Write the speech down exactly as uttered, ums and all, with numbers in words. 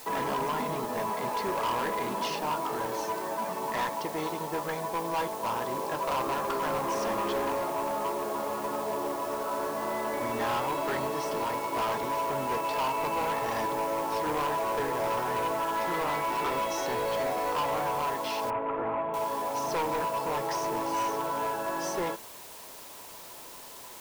and aligning them into our eight chakras, activating the rainbow light body above our crown center. We now bring this light body from the top of our head, through our third eye, through our throat center, our heart chakra, solar plexus, sacral